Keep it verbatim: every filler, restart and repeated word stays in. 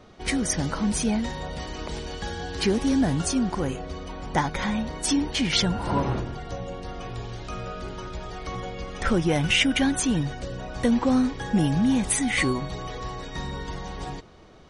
贮存空间，折叠门镜柜，打开精致生活。椭圆梳妆镜，灯光明灭自如。